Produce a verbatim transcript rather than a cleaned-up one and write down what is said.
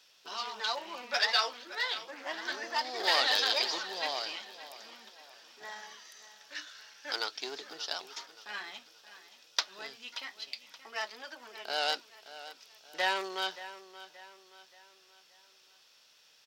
You know, but it's old for me. Oh, that's a good one. No. And I cured it myself. Aye. And where did you catch it? And we had another one, didn't we? Uh, down, uh,